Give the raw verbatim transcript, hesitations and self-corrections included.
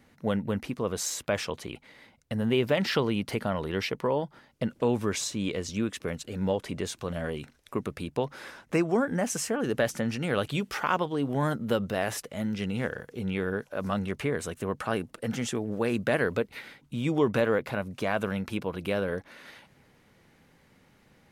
when when people have a specialty, and then they eventually take on a leadership role and oversee, as you experience, a multidisciplinary group of people, they weren't necessarily the best engineer. Like, you probably weren't the best engineer in your among your peers. Like, there were probably engineers who were way better, but you were better at kind of gathering people together.